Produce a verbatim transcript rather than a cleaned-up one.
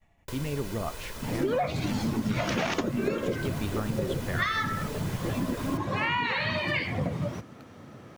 He made a rush to get behind his parent.